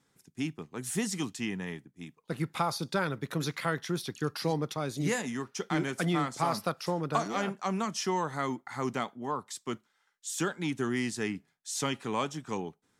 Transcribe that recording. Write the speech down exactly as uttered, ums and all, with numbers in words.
of the people, like physical D N A of the people. Like you pass it down, it becomes a characteristic. You're traumatized. And you, yeah, you're tra- you, and, it's and you pass on. that trauma down. I, yeah. I'm, I'm not sure how, how that works, but certainly there is a psychological